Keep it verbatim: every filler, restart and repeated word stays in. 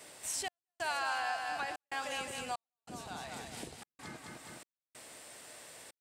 It's just uh, my family's not